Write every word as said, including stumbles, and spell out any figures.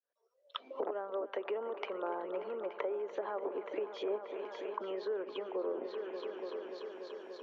uburanga butagira umutima ni nk'impeta y'izahabu ipfikiye mu izuru ry'ingurube